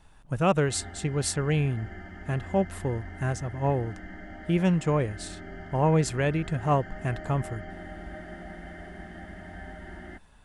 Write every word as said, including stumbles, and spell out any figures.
With others she was serene and hopeful as of old, even joyous, always ready to help and comfort.